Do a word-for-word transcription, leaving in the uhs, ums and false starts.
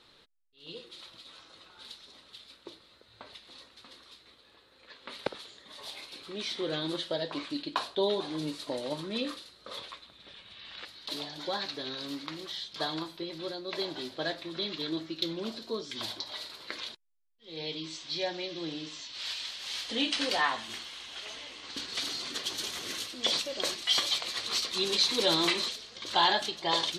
Misturamos para que fique todo uniforme e aguardamos dar uma fervura no dendê, para que o dendê não fique muito cozido. Colheres de amendoins triturado. Misturamos. E misturamos para ficar